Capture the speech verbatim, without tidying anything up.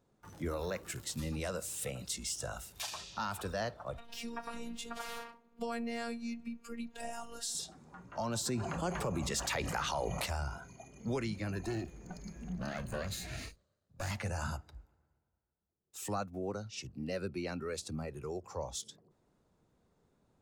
your electrics and any other fancy stuff. After that, I'd kill the engine. By now, you'd be pretty powerless. Honestly, I'd probably just take the whole car. What are you going to do? My advice? Back it up. Floodwater should never be underestimated or crossed.